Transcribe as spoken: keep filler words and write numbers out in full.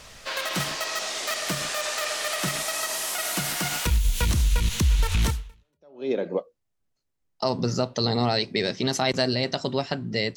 وغيرك بقى. اه بالظبط، الله ينور عليك. بيبقى في ناس عايزه اللي هي تاخد واحد